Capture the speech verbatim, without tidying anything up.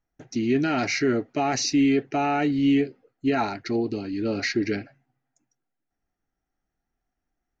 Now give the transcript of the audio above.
迪纳是巴西巴伊亚州的一个市镇。